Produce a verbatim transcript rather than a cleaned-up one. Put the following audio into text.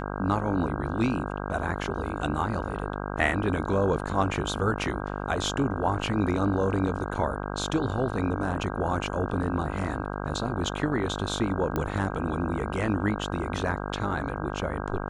not only relieved, but actually annihilated. And in a glow of conscious virtue, I stood watching the unloading of the cart, still holding the magic watch open in my hand, as I was curious to see what would happen when we again reached the exact time at which I had put